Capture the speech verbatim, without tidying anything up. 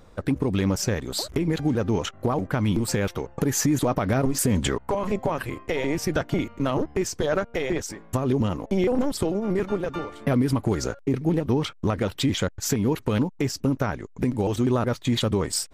Tem problemas sérios. Ei, mergulhador, qual o caminho certo? Preciso apagar o incêndio. Corre, corre. É esse daqui. Não, espera, é esse. Valeu, mano. E eu não sou um mergulhador. É a mesma coisa. Mergulhador, lagartixa, senhor pano, espantalho, dengoso e lagartixa dois.